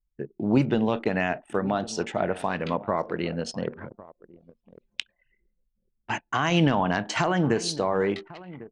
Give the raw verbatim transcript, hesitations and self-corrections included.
we've been looking at for months to try to find him a property in this neighborhood. But I know, and I'm telling this story